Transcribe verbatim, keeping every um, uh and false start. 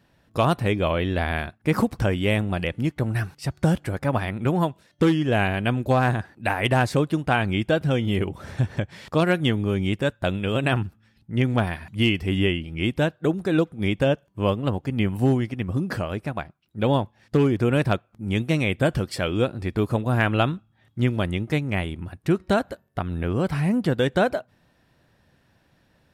Có thể gọi là cái khúc thời gian mà đẹp nhất trong năm. Sắp Tết rồi các bạn, đúng không? Tuy là năm qua, đại đa số chúng ta nghỉ Tết hơi nhiều. Có rất nhiều người nghỉ Tết tận nửa năm. Nhưng mà gì thì gì, nghỉ Tết đúng cái lúc nghỉ Tết vẫn là một cái niềm vui, cái niềm hứng khởi các bạn. Đúng không? Tôi thì tôi nói thật, những cái ngày Tết thực sự thì tôi không có ham lắm. Nhưng mà những cái ngày mà trước Tết, tầm nửa tháng cho tới Tết,